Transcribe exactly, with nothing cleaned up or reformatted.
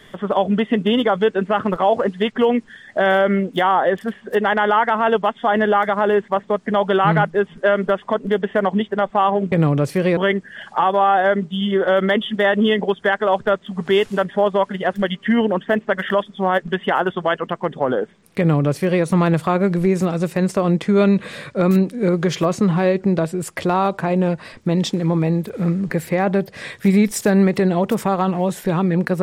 dass es auch ein bisschen weniger wird in Sachen Rauchentwicklung. Ähm, ja, es ist in einer Lagerhalle, was für eine Lagerhalle ist, was dort genau gelagert mhm. ist, ähm, das konnten wir bisher noch nicht in Erfahrung genau, das wäre bringen. Aber ähm, die äh, Menschen werden hier in Großberkel auch dazu gebeten, dann vorsorglich erstmal die Türen und Fenster geschlossen zu halten, bis hier alles soweit unter Kontrolle ist. Genau, das wäre jetzt noch meine Frage gewesen. Also Fenster und Türen ähm, äh, geschlossen halten, das ist klar, keine Menschen im Moment ähm, gefährdet. Wie sieht's denn mit den Autofahrern aus? Wir haben im